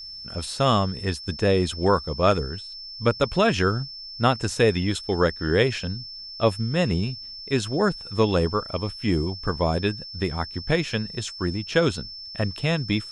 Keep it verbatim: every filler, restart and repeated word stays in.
of some is the day's work of others, but the pleasure, not to say the useful recreation, of many is worth the labor of a few, provided the occupation is freely chosen and can be